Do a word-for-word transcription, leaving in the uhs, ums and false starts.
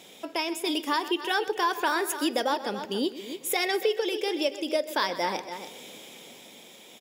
Times ने लिखा कि ट्रंप का फ्रांस की दवा कंपनी सैनोफी को लेकर व्यक्तिगत फायदा है।